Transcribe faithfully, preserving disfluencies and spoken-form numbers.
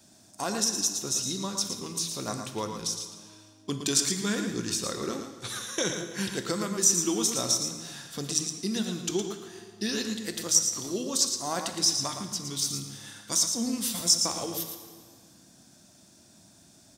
alles ist, was jemals von uns verlangt worden ist. Und das kriegen wir hin, würde ich sagen, oder? Da können wir ein bisschen loslassen von diesem inneren Druck, irgendetwas Großartiges machen zu müssen, was unfassbar auf,